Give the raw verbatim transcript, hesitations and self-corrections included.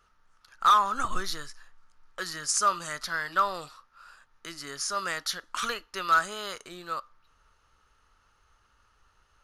I don't know. It's just, it's just something had turned on. It just something had clicked in my head. You know.